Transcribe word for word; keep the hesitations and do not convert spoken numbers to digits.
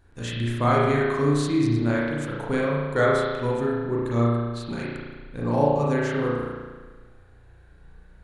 That should be five-year closed seasons enacted for quail, grouse, plover, woodcock, snipe, and all other shorebird.